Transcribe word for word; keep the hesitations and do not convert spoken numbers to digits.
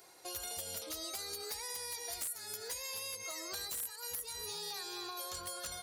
Mírame, bésame con más ansia, mi amor.